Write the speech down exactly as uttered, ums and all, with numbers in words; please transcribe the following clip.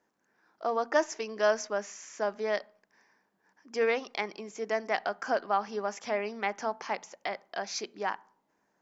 A worker's fingers were severed during an incident that occurred while he was carrying metal pipes at a shipyard